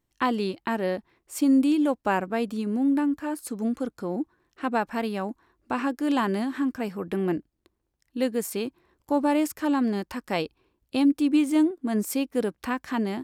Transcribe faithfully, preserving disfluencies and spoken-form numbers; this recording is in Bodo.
आली आरो सिन्डी लपार बायदि मुंदांखा सुबुंफोरखौ हाबाफारियाव बाहागो लानो हांख्रायहरदोंमोन, लोगोसे कभारेज खालामनो थाखाय एमटिभिजों मोनसे गोरोबथा खानो